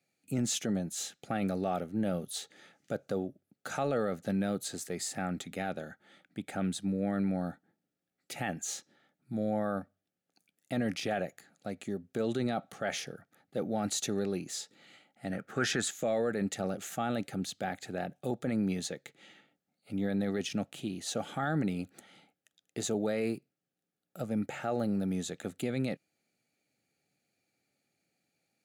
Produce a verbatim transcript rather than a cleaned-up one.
instruments playing a lot of notes, but the color of the notes as they sound together becomes more and more tense, more energetic, like you're building up pressure that wants to release. And it pushes forward until it finally comes back to that opening music, and you're in the original key. So harmony is a way of impelling the music, of giving it